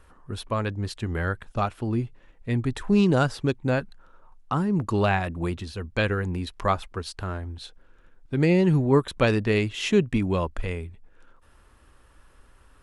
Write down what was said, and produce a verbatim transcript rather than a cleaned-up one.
responded Mister Merrick thoughtfully, "and between us, McNutt, I'm glad wages are better in these prosperous times. The man who works by the day should be well paid.